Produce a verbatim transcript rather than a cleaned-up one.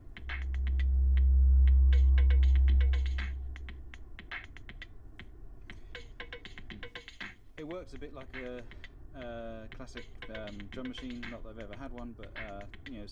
It works a bit like a, a classic um, drum machine, not that I've ever had one, but uh, you know,